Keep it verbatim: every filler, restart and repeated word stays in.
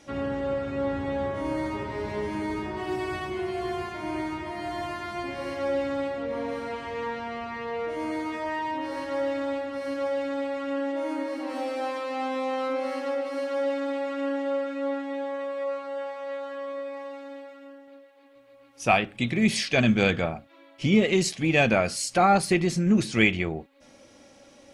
Seid gegrüßt, Sternenbürger! Hier ist wieder das Star Citizen News Radio.